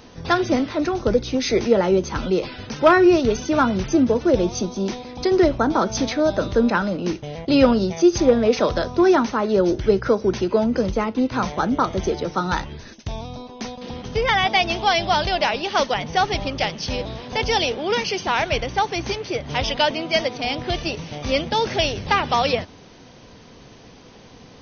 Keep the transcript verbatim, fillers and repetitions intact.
当前碳中和的趋势越来越强烈，不二月也希望以进博会为契机，针对环保汽车等增长领域，利用以机器人为首的多样化业务，为客户提供更加低碳环保的解决方案。接下来带您逛一逛六点一号馆消费品展区，在这里无论是小而美的消费新品，还是高精尖的前沿科技，您都可以大饱眼。